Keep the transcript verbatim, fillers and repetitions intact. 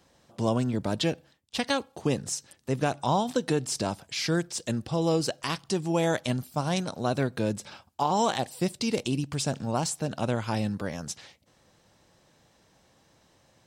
Blowing your budget? Check out Quince. They've got all the good stuff, shirts and polos, activewear, and fine leather goods, all at fifty to eighty percent less than other high-end brands.